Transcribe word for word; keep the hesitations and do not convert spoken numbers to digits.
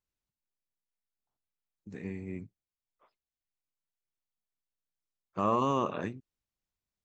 ده ايه؟ اه اي.